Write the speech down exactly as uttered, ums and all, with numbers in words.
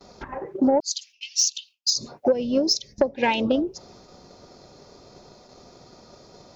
Most millstones were used for grinding